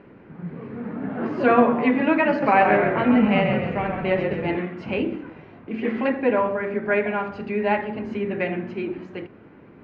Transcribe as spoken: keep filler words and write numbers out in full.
So if you look at a spider, on the head in front there's the venom teeth. If you flip it over, if you're brave enough to do that, you can see the venom teeth stick